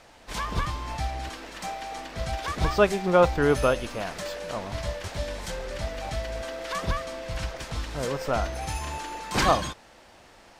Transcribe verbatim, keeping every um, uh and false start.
Looks like you can go through, but you can't. Oh well. Wait, what's that? Oh.